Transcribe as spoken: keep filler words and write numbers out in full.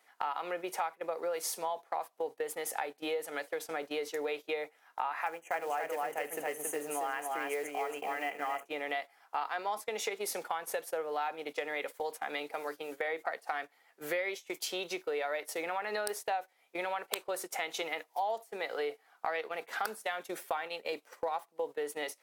Uh, I'm going to be talking about really small, profitable business ideas. I'm going to throw some ideas your way here. Uh, having tried a lot of different types of businesses in the last three years on the internet and off the internet. Uh, I'm also going to share with you some concepts that have allowed me to generate a full-time income working very part-time, very strategically, all right? So you're going to want to know this stuff. You're going to want to pay close attention. And ultimately, all right, when it comes down to finding a profitable business,